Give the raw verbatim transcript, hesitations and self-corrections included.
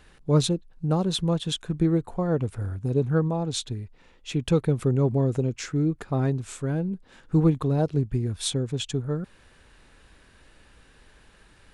Was it not as much as could be required of her that in her modesty she took him for no more than a true, kind friend, who would gladly be of service to her?